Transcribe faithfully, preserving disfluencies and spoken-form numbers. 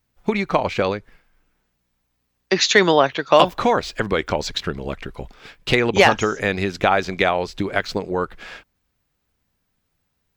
Who do you call, Shelley? Extreme Electrical. Of course. Everybody calls Extreme Electrical. Caleb yes. Hunter and his guys and gals do excellent work.